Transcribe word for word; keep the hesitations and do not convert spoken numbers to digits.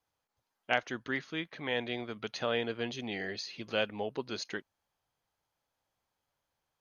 After briefly commanding the battalion of engineers, he led Mobile District